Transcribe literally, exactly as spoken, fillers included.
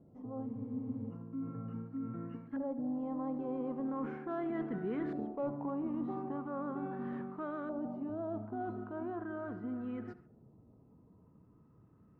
Родне моей внушает беспокойство, хотя какая разница.